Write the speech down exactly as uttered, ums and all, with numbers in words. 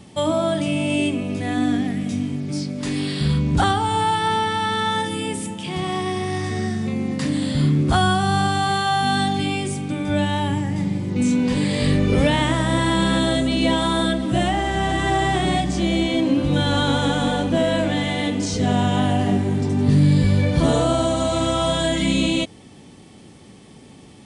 Falling nights, all is calm, all is bright, round yon virgin mother and child. Holy